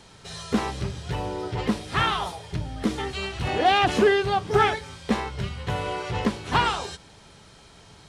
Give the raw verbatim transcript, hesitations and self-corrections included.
How? Yeah, she's a brick.